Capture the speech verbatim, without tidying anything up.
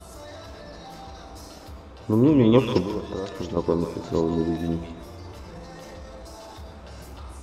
Но мне немножко было страшно знакомиться с новыми людьми.